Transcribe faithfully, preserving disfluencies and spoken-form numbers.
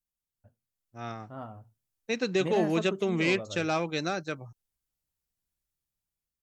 हाँ। हाँ। नहीं तो देखो, मेरा वो ऐसा जब कुछ तुम नहीं वेट होगा भाई। चलाओगे ना, जब